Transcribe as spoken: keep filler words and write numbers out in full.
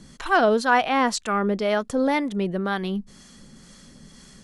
Suppose I asked Armadale to lend me the money.